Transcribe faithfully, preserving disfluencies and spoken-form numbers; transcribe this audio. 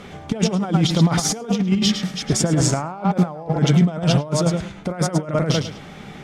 que a jornalista Marcela Diniz, especializada na obra de Guimarães Rosa, traz agora para a gente.